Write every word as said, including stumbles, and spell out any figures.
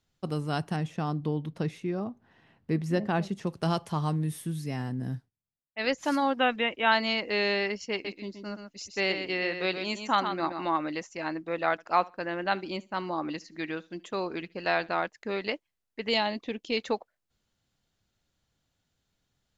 O da zaten şu an doldu taşıyor ve bize Evet. karşı çok daha tahammülsüz yani. Evet, sen orada bir, yani e, şey üçüncü sınıf işte e, böyle insan mua- muamelesi, yani böyle artık alt kademeden bir insan muamelesi görüyorsun. Çoğu ülkelerde artık öyle. Bir de yani Türkiye çok